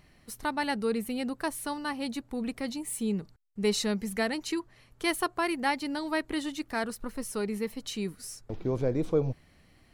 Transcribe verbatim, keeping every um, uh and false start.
os trabalhadores em educação na rede pública de ensino. Deschamps garantiu que essa paridade não vai prejudicar os professores efetivos. O que houve ali foi um